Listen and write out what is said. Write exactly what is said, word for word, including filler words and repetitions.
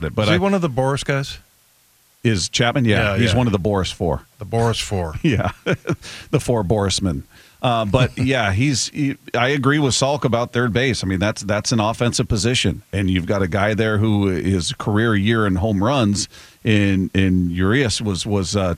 it. But is he I, one of the Boris guys? Is Chapman? Yeah, yeah he's yeah. one of the Boris Four. The Boris Four. Yeah, the four Borismen. Uh, but yeah, he's. He, I agree with Salk about third base. I mean, that's that's an offensive position, and you've got a guy there who his career year in home runs in in Urias was was uh,